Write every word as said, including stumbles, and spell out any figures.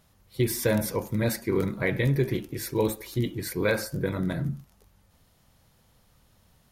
His sense of masculine identity is lost he is less than a man.